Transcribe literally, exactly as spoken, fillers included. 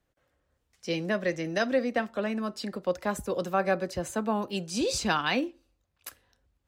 Dzień dobry, dzień dobry. Witam w kolejnym odcinku podcastu Odwaga bycia sobą i dzisiaj